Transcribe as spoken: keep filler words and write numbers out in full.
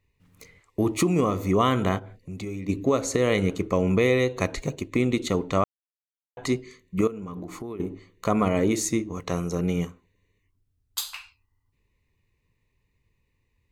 Uchumi wa viwanda ndio ilikuwa sera yenye kipaumbele katika kipindi cha utawala wa John Magufuli kama rais wa Tanzania.